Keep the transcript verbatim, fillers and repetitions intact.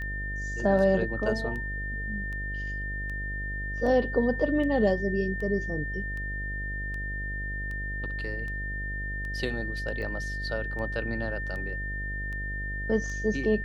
Esas Saber preguntas cómo, son, saber cómo terminará sería interesante. ok. Sí, me gustaría más saber cómo terminará también. Pues es Y que